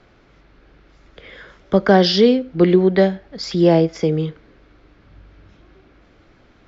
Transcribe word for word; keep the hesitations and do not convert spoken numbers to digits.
покажи блюдо с яйцами